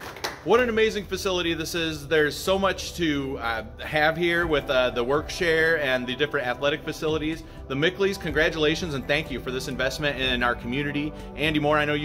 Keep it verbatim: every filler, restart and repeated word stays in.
What an amazing facility this is. There's so much to uh, have here with uh, the Workshare and the different athletic facilities. The Mickleys, congratulations and thank you for this investment in our community. Andy Moore, I know you